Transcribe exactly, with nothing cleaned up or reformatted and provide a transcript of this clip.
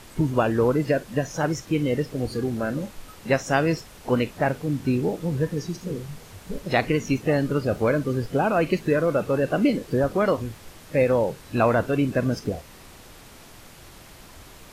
tus valores, ya, ya sabes quién eres como ser humano, ya sabes conectar contigo, oh, ya creciste, ya creciste dentro hacia afuera, entonces claro, hay que estudiar oratoria también, estoy de acuerdo, sí. Pero la oratoria interna es clave.